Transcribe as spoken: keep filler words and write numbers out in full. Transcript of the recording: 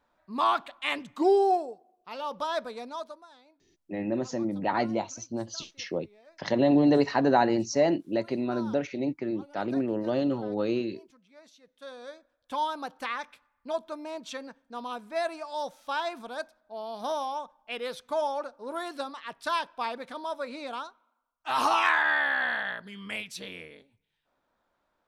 Mock and go. Hello baby, you know the man. لان ده مثلا بيبقى عادي ليه احساس نفسي شويه، فخلينا نقول ان ده بيتحدد على الانسان، لكن ما نقدرش ننكر التعليم الاونلاين هو ايه. Time attack, not to mention now my very old favorite, uh-huh, it is called rhythm attack, baby. Come over here, huh? Aha, me matey.